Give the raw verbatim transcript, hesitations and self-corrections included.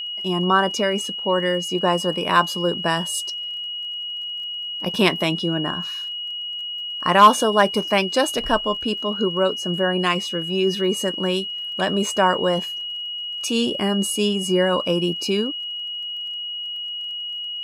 and monetary supporters. You guys are the absolute best. I can't thank you enough. I'd also like to thank just a couple of people who wrote some very nice reviews recently. Let me start with T M C zero eight two.